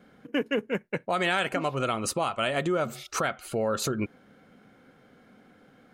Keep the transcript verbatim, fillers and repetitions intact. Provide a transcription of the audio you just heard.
Well, I mean, I had to come up with it on the spot, but I, I do have prep for certain.